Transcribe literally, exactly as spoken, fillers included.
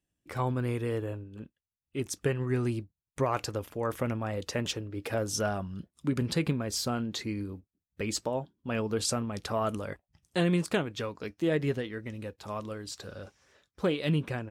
culminated, and it's been really brought to the forefront of my attention because um, we've been taking my son to baseball, my older son, my toddler. And I mean, it's kind of a joke, like the idea that you're going to get toddlers to play any kind